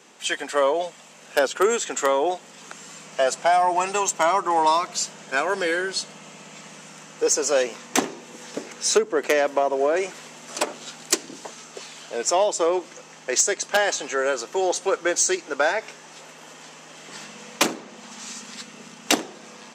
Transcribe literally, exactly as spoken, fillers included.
Traction control, has cruise control, has power windows, power door locks, power mirrors. This is a super cab, by the way. And it's also a six passenger. It has a full split bench seat in the back.